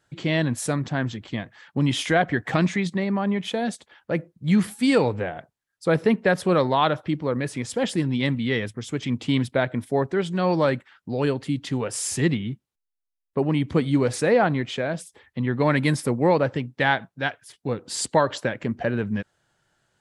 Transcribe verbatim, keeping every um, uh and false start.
you can, and sometimes you can't. When you strap your country's name on your chest, like you feel that. So I think that's what a lot of people are missing, especially in the N B A, as we're switching teams back and forth. There's no like loyalty to a city, but when you put U S A on your chest and you're going against the world, I think that that's what sparks that competitiveness.